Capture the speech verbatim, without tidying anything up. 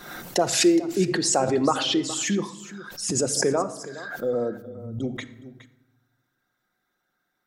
tu as fait et que ça avait marché sur ces aspects-là. Euh, donc,